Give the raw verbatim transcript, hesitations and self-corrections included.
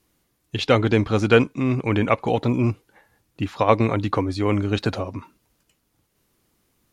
Ich danke dem Präsidenten und den Abgeordneten, die Fragen an die Kommission gerichtet haben.